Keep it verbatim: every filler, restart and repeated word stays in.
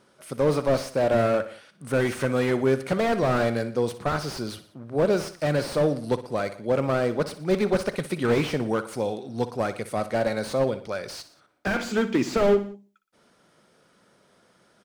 For those of us that are very familiar with command line and those processes, what does N S O look like? What am I, what's, maybe what's the configuration workflow look like if I've got N S O in place? Absolutely. So